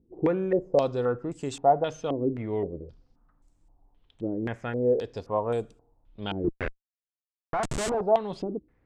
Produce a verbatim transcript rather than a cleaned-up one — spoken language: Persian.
کل صادراتی کشور دست آقای دیور بوده و این مثلا یه اتفاق مرگی. بعد سال هزار و نهصد